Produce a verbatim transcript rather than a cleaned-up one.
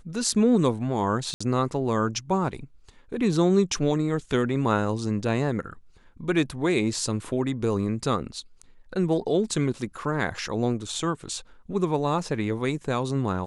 This moon of Mars is not a large body. It is only twenty or thirty miles in diameter, but it weighs some forty billion tons, and will ultimately crash along the surface with a velocity of eight thousand miles